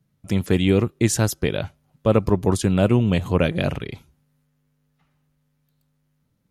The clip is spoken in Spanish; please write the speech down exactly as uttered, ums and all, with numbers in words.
La parte inferior es áspera para proporcionar un mejor agarre.